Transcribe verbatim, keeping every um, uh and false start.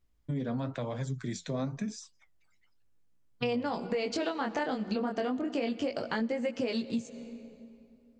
hubiera matado a Jesucristo antes. Eh, no, de hecho lo mataron, lo mataron porque él que antes de que él hic-